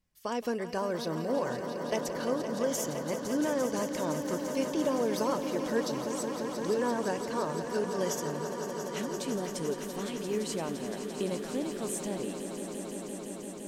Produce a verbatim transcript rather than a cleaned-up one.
five hundred dollars or more. That's code LISTEN at Blue Nile dot com for fifty dollars off your purchase. Blue Nile dot com, code LISTEN. How would you like to look five years younger in a clinical study?